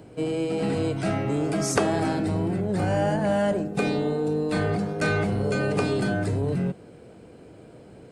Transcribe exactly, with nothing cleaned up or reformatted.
Di sanung hariku